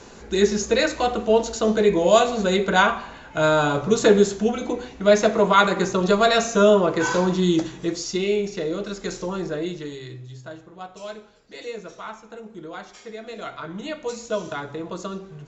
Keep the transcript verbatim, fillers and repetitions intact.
Esses três, quatro pontos que são perigosos aí para uh, o serviço público, e vai ser aprovada a questão de avaliação, a questão de eficiência e outras questões aí de, de estágio probatório. Beleza, passa tranquilo, eu acho que seria melhor. A minha posição, tá? Eu tenho posição